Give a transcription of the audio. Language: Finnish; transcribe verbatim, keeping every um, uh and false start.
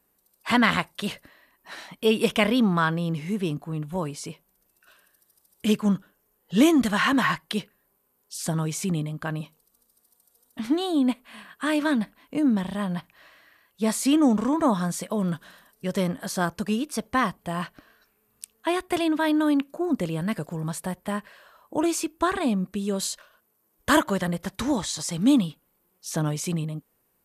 Hämähäkki ei ehkä rimmaa niin hyvin kuin voisi. Ei kun lentävä hämähäkki, sanoi sininen kani. Niin, aivan, ymmärrän. Ja sinun runohan se on, joten saat toki itse päättää. Ajattelin vain noin kuuntelijan näkökulmasta, että olisi parempi, jos... Tarkoitan, että tuossa se meni, sanoi sininen.